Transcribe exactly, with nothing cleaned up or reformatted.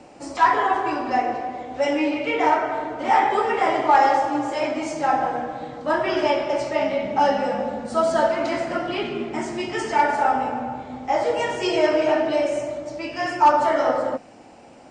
Starter of tube light. When we heat it up, there are two metallic wires inside this starter. One will get expanded earlier, so circuit gets complete and speakers start sounding. As you can see here, we have placed speakers outside also.